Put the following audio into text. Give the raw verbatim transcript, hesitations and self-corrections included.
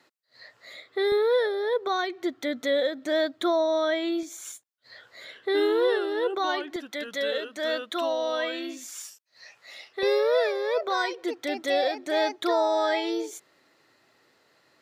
Uh, buy the, the, the, the toys. Uh, buy the, the, the, the toys. Uh, buy the, the, the, the toys.